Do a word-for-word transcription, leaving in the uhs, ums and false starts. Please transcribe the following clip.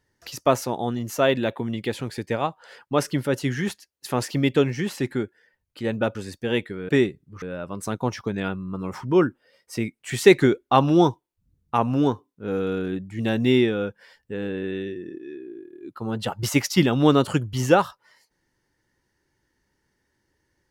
qui se passe en, en inside, la communication, et cetera. Moi, ce qui me fatigue juste, enfin, ce qui m'étonne juste, c'est que Kylian Mbappé, j'ose espérer que Mbappé, à vingt-cinq ans, tu connais maintenant le football, c'est, tu sais que à moins, à moins euh, d'une année, euh, euh, comment dire, bissextile, à moins d'un truc bizarre,